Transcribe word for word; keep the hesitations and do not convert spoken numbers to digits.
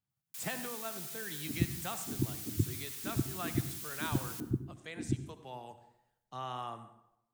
ten to eleven thirty, you get Dustin Likens. So you get Dusty Likens for an hour of fantasy football. Um,